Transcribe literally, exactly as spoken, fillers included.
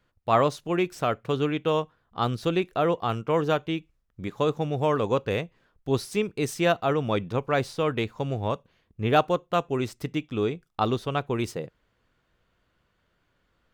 পাৰস্পৰিক স্বাৰ্থজড়িত আঞ্চলিক আৰু আন্তৰ্জাতিক বিষয়সমূহৰ লগতে পশ্চিম এছিয়া আৰু মধ্যপ্ৰাচ্যৰ দেশসমূহত নিৰাপত্তা পৰিস্থিতিক লৈ আলোচনা কৰিছে।